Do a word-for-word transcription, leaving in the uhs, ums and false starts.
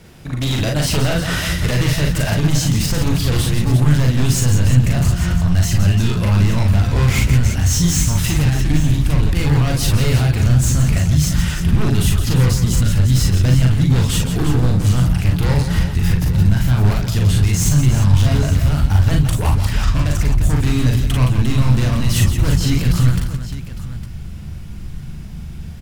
La nationale et la défaite à domicile du Stade qui a reçu Bourgoin-Jallieu seize à vingt-quatre. En National deux, Orléans bat Auch quinze à six. En Fédéral un, victoire de Peyrolade sur l'Eyrac vingt-cinq à dix. De Lourdes sur Tyrols dix-neuf à dix et de Bagnères-Bigorre sur Oloron vingt à quatorze. Défaite de Nafarrois qui recevait Saint-Médard-en-Jalles vingt à vingt-trois. En basket Pro B, la victoire de l'Élan Béarnais sur Poitiers quatre-vingt-trois.